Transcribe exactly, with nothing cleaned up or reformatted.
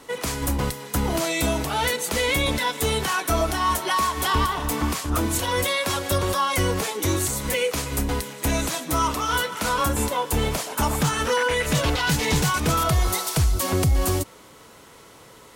When your words mean nothing, I go la la la. I'm turning up the volume when you speak. 'Cause if my heart can't stop it, I'll find a reason why I go.